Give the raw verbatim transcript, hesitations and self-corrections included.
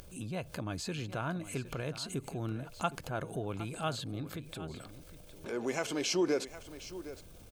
jekk ma jsirx dan il-prezz ikun aktar għoli għażmien fit-tul. We have to make sure that